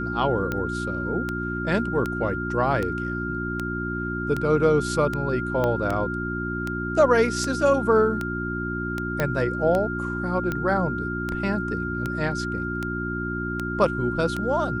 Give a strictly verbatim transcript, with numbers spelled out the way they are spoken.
an hour or so, and were quite dry again, the dodo suddenly called out, "The race is over!" And they all crowded round it, panting and asking, "But who has won?"